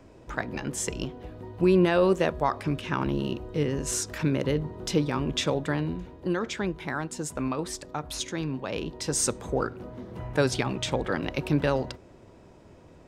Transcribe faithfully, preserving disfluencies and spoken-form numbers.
pregnancy. We know that Whatcom County is committed to young children. Nurturing parents is the most upstream way to support those young children. It can build